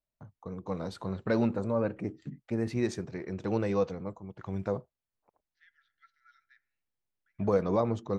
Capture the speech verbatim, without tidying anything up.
con, con las, con las preguntas, ¿no? A ver qué, qué decides entre, entre una y otra, ¿no? Como te comentaba. Bueno, vamos con